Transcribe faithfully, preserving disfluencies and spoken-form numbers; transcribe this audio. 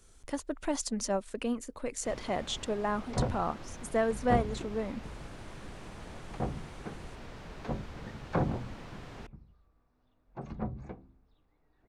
Cuthbert pressed himself against the quickset hedge to allow her to pass, as there was very little room.